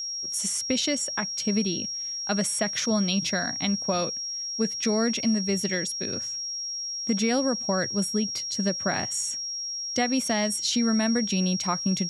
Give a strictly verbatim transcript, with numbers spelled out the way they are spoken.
suspicious activity of a sexual nature, end quote, with George in the visitor's booth. The jail report was leaked to the press. Debbie says she remembered Jeannie talking to